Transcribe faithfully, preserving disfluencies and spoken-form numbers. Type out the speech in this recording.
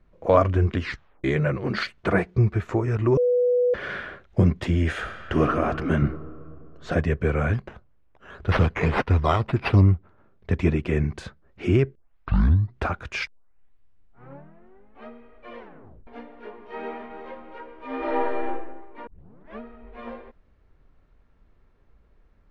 ordentlich dehnen und strecken, bevor ihr los und tief durchatmen. Seid ihr bereit? Das Orchester wartet schon. Der Dirigent hebt, Takt.